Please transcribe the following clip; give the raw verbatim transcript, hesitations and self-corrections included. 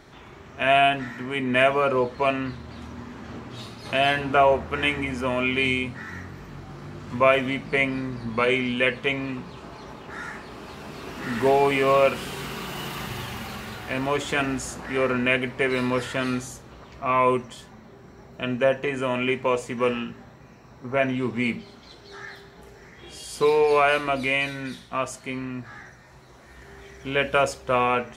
and we never open, and the opening is only by weeping, by letting go your emotions, your negative emotions out, and that is only possible when you weep. So I am again asking, let us start